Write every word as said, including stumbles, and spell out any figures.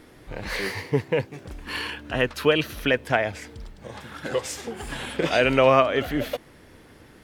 I had twelve flat tires. I don't know how if, if